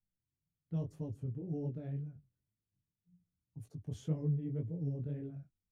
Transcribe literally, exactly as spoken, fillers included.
dat wat we beoordelen, of de persoon die we beoordelen,